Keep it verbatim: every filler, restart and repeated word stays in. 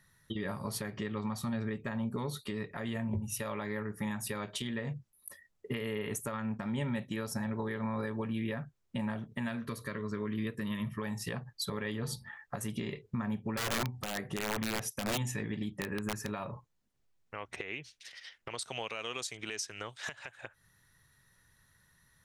Libia, o sea que los masones británicos que habían iniciado la guerra y financiado a Chile eh, estaban también metidos en el gobierno de Bolivia, en, al, en altos cargos de Bolivia, tenían influencia sobre ellos, así que manipularon para que Bolivia también se debilite desde ese lado. Ok, vamos como raros los ingleses, ¿no?